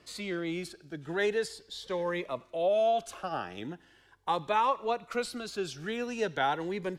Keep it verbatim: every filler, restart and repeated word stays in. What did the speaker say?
series, The Greatest Story of All Time, about what Christmas is really about. And we've been